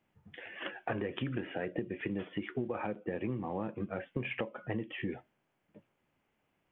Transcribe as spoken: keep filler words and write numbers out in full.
An der Giebelseite befindet sich oberhalb der Ringmauer im ersten Stock eine Tür.